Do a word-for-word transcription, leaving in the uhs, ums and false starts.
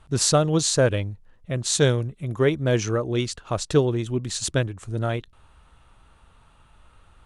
The sun was setting, and soon, in great measure at least, hostilities would be suspended for the night.